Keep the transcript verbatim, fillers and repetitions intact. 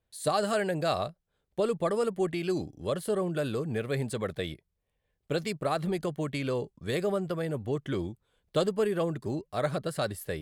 సాధారణంగా, పలు పొడవుల పోటీలు వరుస రౌండ్లలో నిర్వహించబడతాయి, ప్రతి ప్రాథమిక పోటీలో వేగవంతమైన బోట్లు తదుపరి రౌండ్కు అర్హత సాధిస్తాయి.